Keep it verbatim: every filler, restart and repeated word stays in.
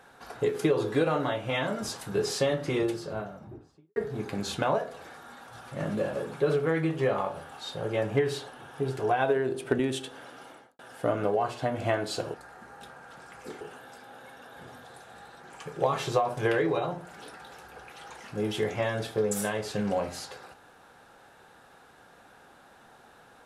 It feels good on my hands. The scent is, um, you can smell it, and uh, it does a very good job. So again, here's, here's the lather that's produced from the Wash Time hand soap. It washes off very well, leaves your hands feeling nice and moist.